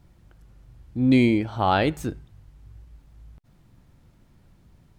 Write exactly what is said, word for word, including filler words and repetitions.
女孩子